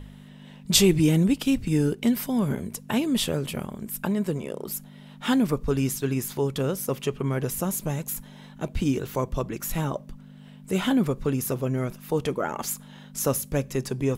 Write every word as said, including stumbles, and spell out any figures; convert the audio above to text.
J B N, we keep you informed. I am Michelle Jones, and in the news, Hanover police released photos of triple murder suspects appeal for public's help. The Hanover police have unearthed photographs suspected to be of